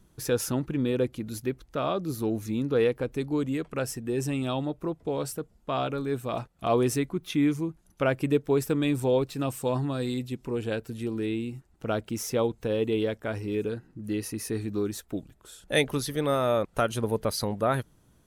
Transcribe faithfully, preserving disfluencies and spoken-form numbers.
negociação primeiro aqui dos deputados, ouvindo aí a categoria para se desenhar uma proposta para levar ao Executivo, para que depois também volte na forma aí de projeto de lei para que se altere aí a carreira desses servidores públicos. É, inclusive na tarde da votação da